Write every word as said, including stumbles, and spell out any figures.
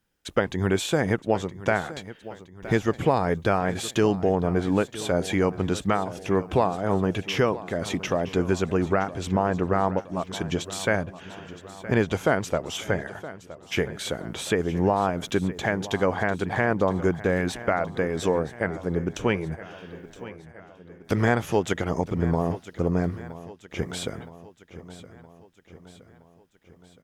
expecting her to say it wasn't that. His reply died stillborn on his lips as he opened his mouth to reply, only to choke as he tried to visibly wrap his mind around what Lux had just said. In his defense, that was fair. Jinx and saving lives didn't tend to go hand in hand on good days, bad days, or anything in between. The manifolds are going to open tomorrow, little man, Jinx said.